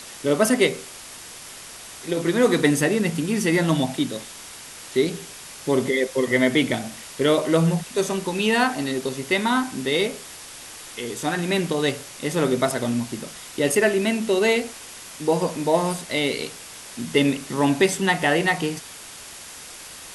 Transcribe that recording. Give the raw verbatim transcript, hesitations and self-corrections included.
Lo que pasa es que lo primero que pensaría en extinguir serían los mosquitos, ¿sí? Porque, porque me pican. Pero los mosquitos son comida en el ecosistema de... eh, son alimento de. Eso es lo que pasa con el mosquito. Y al ser alimento de, vos, vos eh, te rompes una cadena que es